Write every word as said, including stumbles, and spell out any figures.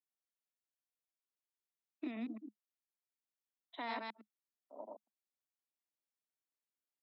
হুম, হ্যাঁ। ও